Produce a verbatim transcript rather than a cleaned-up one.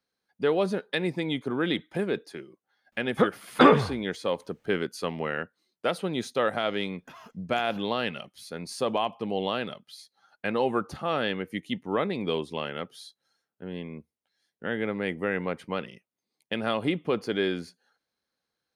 there wasn't anything you could really pivot to. And if you're forcing yourself to pivot somewhere, that's when you start having bad lineups and suboptimal lineups. And over time, if you keep running those lineups, I mean, you're not going to make very much money. And how he puts it is,